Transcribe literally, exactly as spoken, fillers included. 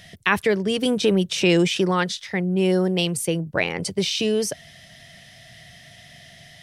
After leaving Jimmy Choo, she launched her new namesake brand. The shoes